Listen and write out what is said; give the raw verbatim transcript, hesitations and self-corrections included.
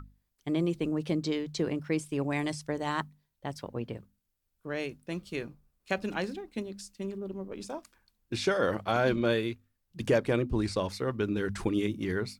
And anything we can do to increase the awareness for that, that's what we do. Great. Thank you. Captain Eisner, can you continue a little more about yourself? Sure. I'm a DeKalb County police officer. I've been there twenty-eight years.